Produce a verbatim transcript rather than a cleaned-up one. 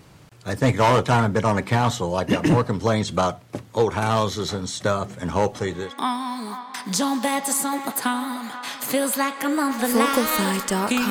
I think all the time I've been on the council, I've got more complaints about old houses and stuff, and hopefully this. Oh, jump back to summertime. Feels like another life. Vocal Fry dot com.